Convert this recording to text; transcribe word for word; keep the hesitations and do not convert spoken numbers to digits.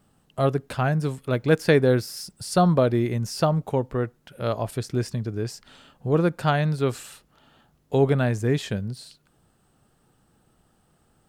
are the kinds of, like, let's say there's somebody in some corporate uh, office listening to this. What are the kinds of organizations